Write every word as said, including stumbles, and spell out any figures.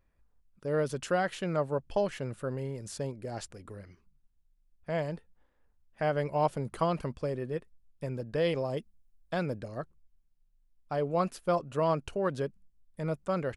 There is attraction of repulsion for me in Saint Ghastly Grim. And, having often contemplated it in the daylight and the dark, I once felt drawn towards it in a thunderstorm.